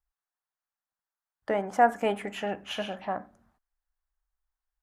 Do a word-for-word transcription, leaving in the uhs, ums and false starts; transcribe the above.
对，你下次可以去吃试试看。